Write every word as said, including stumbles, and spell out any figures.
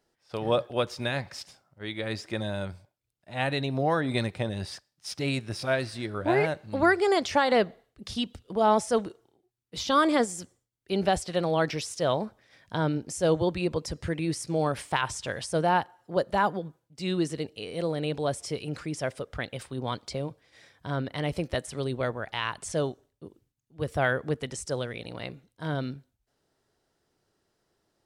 So what what's next? Are you guys gonna add any more? Are you gonna kind of stay the size you're we're, at? And... We're gonna try to keep. Well, so Sean has invested in a larger still, um, so we'll be able to produce more faster. So that what that will do is it it'll enable us to increase our footprint if we want to, um, and I think that's really where we're at. So with our with the distillery anyway. Um,